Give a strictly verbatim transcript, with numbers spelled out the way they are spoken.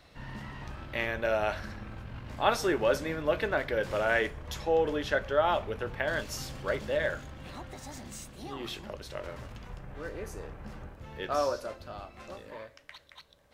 And uh, honestly, it wasn't even looking that good, but I totally checked her out with her parents right there. I hope this isn't stealing. You should probably start over. Where is it? It's, oh, it's up top. Okay.